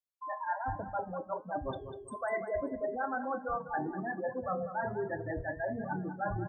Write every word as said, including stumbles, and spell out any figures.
ke arah tempat mojoknya bos, supaya dia itu tidak nyaman mojok, akhirnya dia tuh bangun lagi dan dari kakaknya ambil lagi.